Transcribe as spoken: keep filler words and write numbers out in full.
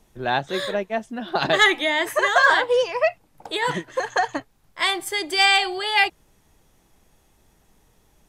Classic, but I guess not. I guess not. Yep. And today we are